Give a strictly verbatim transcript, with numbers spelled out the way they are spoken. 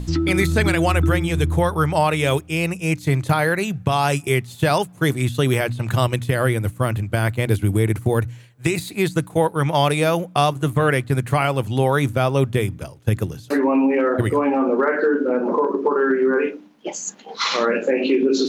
In this segment, I want to bring you the courtroom audio in its entirety by itself. Previously, we had some commentary on the front and back end as we waited for it. This is the courtroom audio of the verdict in the trial of Lori Vallow Daybell. Take a listen. Everyone, we are we going go. on the record. I'm the court reporter. Are you ready? Yes. All right, thank you. This is